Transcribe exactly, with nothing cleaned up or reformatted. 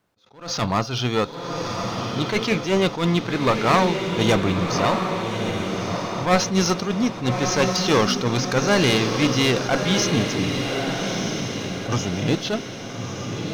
Скоро сама заживет. Никаких денег он не предлагал, да я бы и не взял. Вас не затруднит написать все, что вы сказали, в виде объяснителей? Разумеется.